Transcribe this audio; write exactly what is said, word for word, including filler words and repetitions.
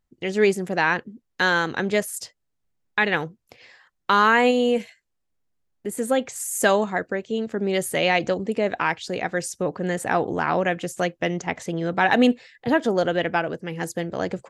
There's a reason for that. Um, I'm just, I don't know. I, this is like so heartbreaking for me to say. I don't think I've actually ever spoken this out loud. I've just like been texting you about it. I mean, I talked a little bit about it with my husband, but like, of